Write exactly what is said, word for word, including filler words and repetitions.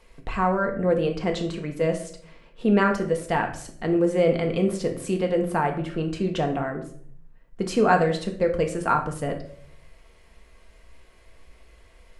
power nor the intention to resist, he mounted the steps and was in an instant seated inside between two gendarmes. The two others took their places opposite.